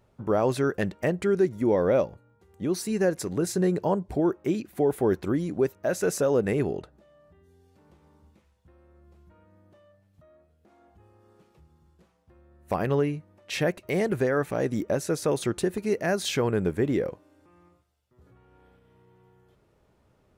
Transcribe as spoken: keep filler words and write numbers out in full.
browser and enter the U R L. You'll see that it's listening on port eight four four three with S S L enabled. Finally, check and verify the S S L certificate as shown in the video.